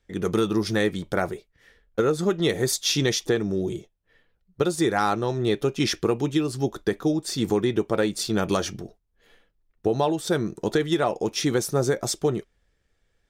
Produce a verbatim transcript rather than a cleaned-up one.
k dobrodružné výpravy. Rozhodně hezčí než ten můj. Brzy ráno mě totiž probudil zvuk tekoucí vody dopadající na dlažbu. Pomalu jsem otevíral oči ve snaze aspoň